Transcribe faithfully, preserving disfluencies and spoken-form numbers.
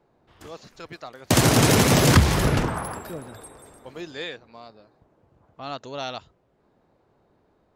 我这逼打了个这是我没雷，他妈的！完了，毒来了。